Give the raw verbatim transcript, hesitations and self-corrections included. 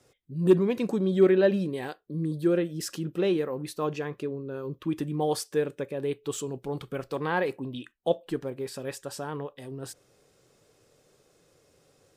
Nel momento in cui migliori la linea, migliori gli skill player. Ho visto oggi anche un, un tweet di Mostert che ha detto sono pronto per tornare, e quindi occhio perché se resta sano è una